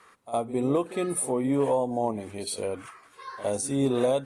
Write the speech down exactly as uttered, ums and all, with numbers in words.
"I've been looking for you all morning," he said, as he led